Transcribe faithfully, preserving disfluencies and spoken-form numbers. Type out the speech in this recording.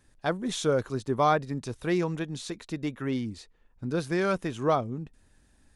Every circle is divided into three hundred sixty degrees, and as the Earth is round,